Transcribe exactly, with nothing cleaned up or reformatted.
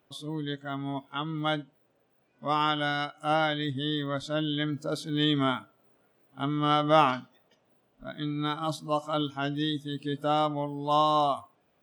رسولك محمد وعلى آله وسلم تسليما. أما بعد، فإن أصدق الحديث كتاب الله